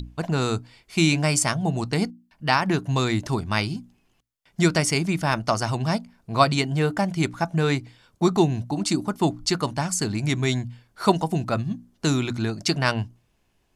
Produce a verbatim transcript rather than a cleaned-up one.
bất ngờ khi ngay sáng mùng một Tết đã được mời thổi máy. Nhiều tài xế vi phạm tỏ ra hống hách, gọi điện nhờ can thiệp khắp nơi, cuối cùng cũng chịu khuất phục trước công tác xử lý nghiêm minh, không có vùng cấm từ lực lượng chức năng.